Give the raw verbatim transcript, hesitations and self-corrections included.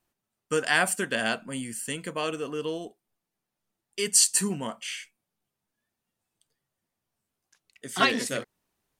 But after that, when you think about it a little, it's too much. If you, I, if that...